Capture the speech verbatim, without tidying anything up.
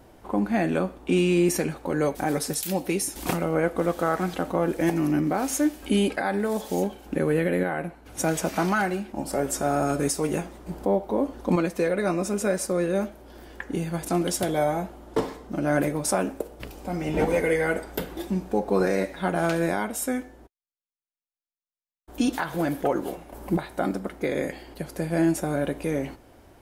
Congelo y se los coloco a los smoothies. Ahora voy a colocar Nutracol en un envase y al ojo le voy a agregar salsa tamari o salsa de soya un poco. Como le estoy agregando salsa de soya y es bastante salada, no le agrego sal. También le voy a agregar un poco de jarabe de arce y ajo en polvo, bastante, porque ya ustedes deben saber que